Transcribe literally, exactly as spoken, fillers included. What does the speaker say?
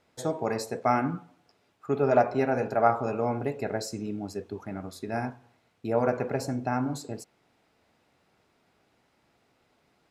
por este pan, fruto de la tierra del trabajo del hombre que recibimos de tu generosidad, y ahora te presentamos el